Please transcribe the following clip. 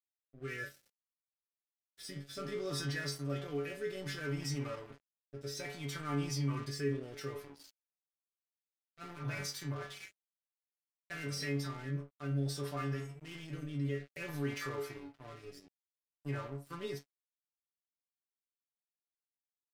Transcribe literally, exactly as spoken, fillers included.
with... See, some people have suggested, like, oh, every game should have easy mode, but the second you turn on easy mode, disable all trophies. Um, that's too much. And at the same time, I'm also finding that maybe you don't need to get every trophy on easy. You know, for me, it's